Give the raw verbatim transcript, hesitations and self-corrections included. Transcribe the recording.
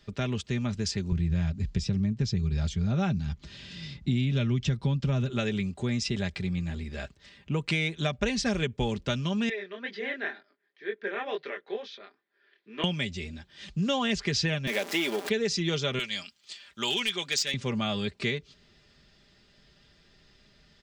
tratar los temas de seguridad, especialmente seguridad ciudadana y la lucha contra la delincuencia y la criminalidad. Lo que la prensa reporta no me, no me llena. Yo esperaba otra cosa. No me llena. No es que sea negativo. ¿Qué decidió esa reunión? Lo único que se ha informado es que